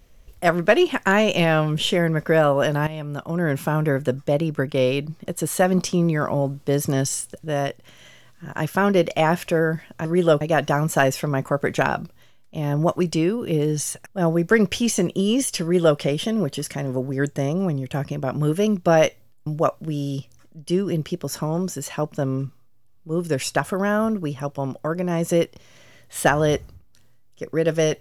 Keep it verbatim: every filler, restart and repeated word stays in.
Everybody, I am Sharon McGrill, and I am the owner and founder of the Betty Brigade. It's a seventeen-year-old business that I founded after I relocated. I got downsized from my corporate job. And what we do is, well, we bring peace and ease to relocation, which is kind of a weird thing when you're talking about moving. But what we do in people's homes is help them move their stuff around. We help them organize it, sell it, get rid of it,